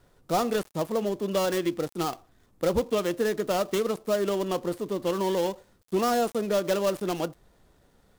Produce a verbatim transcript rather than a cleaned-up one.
కాంగ్రెస్ సఫలమవుతుందా అనేది ప్రశ్న. ప్రభుత్వ వ్యతిరేకత తీవ్ర స్థాయిలో ఉన్న ప్రస్తుత తరుణంలో సునాయాసంగా గెలవాల్సిన